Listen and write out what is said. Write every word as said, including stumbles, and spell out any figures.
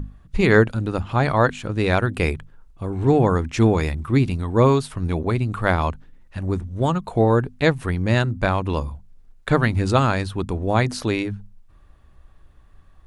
Peered under the high arch of the outer gate, a roar of joy and greeting arose from the waiting crowd, and with one accord every man bowed low, covering his eyes with the wide sleeve.